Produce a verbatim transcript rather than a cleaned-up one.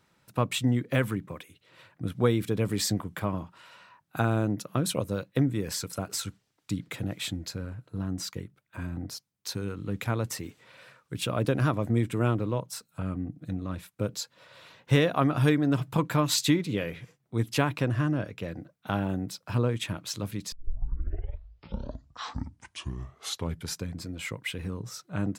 the pub. She knew everybody, was waved at every single car. And I was rather envious of that sort of deep connection to landscape and to locality, which I don't have. I've moved around a lot um, in life. But here I'm at home in the podcast studio with Jack and Hannah again. And hello, chaps. Lovely to... to Stiper Stones in the Shropshire Hills. And